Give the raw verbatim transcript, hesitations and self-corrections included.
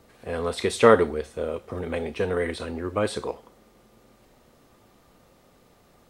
And let's get started with uh, permanent magnet generators on your bicycle.